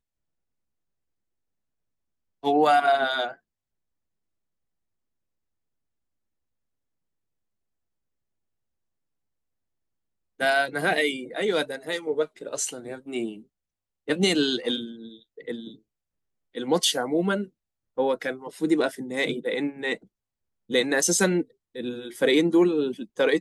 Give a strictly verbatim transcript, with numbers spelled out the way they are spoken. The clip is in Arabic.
هو ده نهائي، ايوه ده نهائي مبكر اصلا يا ابني. يا ابني ال ال ال الماتش عموما هو كان المفروض يبقى في النهائي، لان لان اساسا الفريقين دول طريقه